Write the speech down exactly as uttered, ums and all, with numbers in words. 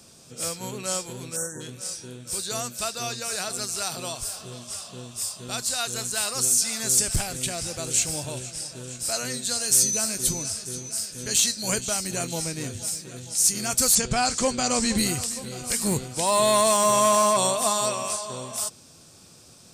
امون امونه کجا فدای حضرت زهرا. بچه حضرت زهرا سینه سپر کرده برای شماها، برای اینجا رسیدنتون. بشید محب امیرالمومنین، سینه تو سپر کن برای بی بی. بگو وای